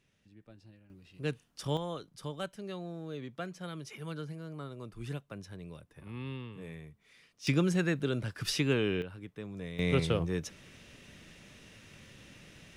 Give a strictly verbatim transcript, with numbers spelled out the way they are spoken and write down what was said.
밑반찬이라는 것이. 그러니까 저, 저 같은 경우에 밑반찬하면 제일 먼저 생각나는 건 도시락 반찬인 것 같아요. 음. 네. 지금 세대들은 다 급식을 하기 때문에 그렇죠. 이제